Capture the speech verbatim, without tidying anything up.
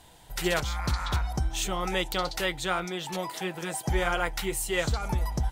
Vierge. Je suis un mec intègre, jamais je manquerai de respect à la caissière. Jamais.